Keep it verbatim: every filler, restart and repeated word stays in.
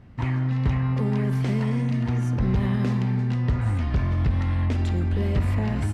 with his mouth to play fast.